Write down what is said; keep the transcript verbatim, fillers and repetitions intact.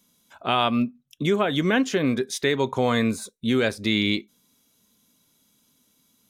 Um, Juha, you mentioned stablecoins, U S D.